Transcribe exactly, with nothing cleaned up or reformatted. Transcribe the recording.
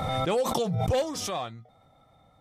Daar word ik gewoon boos aan.